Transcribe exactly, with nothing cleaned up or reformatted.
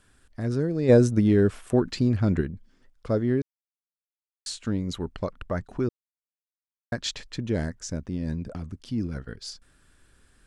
As early as the year fourteen hundred, claviers strings were plucked by quills attached to jacks at the end of the key levers.